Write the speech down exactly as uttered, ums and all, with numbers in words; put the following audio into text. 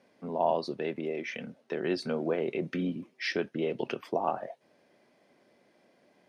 laws of aviation, there is no way a bee should be able to fly.